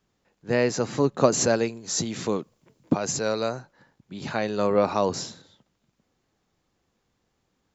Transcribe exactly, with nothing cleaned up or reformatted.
there is a food court selling Seafood Paella behind Laurel's house